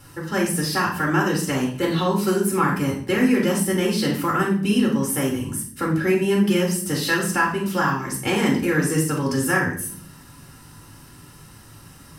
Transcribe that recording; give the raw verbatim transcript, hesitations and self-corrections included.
place to shop for Mother's Day, then Whole Foods Market. They're your destination for unbeatable savings, from premium gifts to show-stopping flowers and irresistible desserts.